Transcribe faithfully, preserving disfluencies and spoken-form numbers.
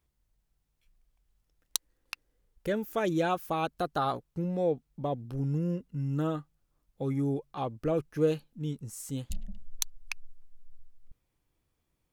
Ken fa ya fa tata kumo ba bunu na oyo a blau chwe ni nsien.